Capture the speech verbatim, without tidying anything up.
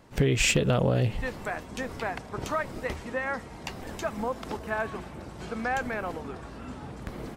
Pretty shit that way. Dispatch, dispatch, for Christ's sake, you there? We've got multiple casualties. There's a madman on the loose.